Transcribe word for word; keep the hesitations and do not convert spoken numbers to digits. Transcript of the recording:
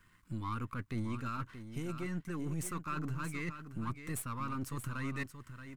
ಮಾರುಕಟ್ಟೆ ಈಗ ಹೇಗೆ ಅಂತಲೇ ಊಹಿಸೋಕಾಗದ ಹಾಗೆ ಮತ್ತೆ ಸವಾಲು ಅನ್ಸೋ ತರ ಇದೆ.